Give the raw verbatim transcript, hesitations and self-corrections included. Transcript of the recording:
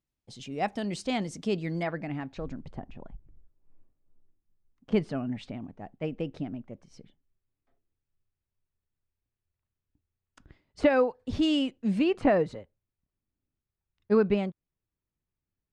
So you have to understand, as a kid, you're never going to have children, potentially. Kids don't understand what that. They, they can't make that decision. So he vetoes it. It would ban